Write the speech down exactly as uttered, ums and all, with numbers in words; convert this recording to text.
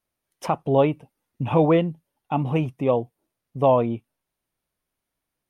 Tabloid, nhywyn, amhleidiol, ddoe.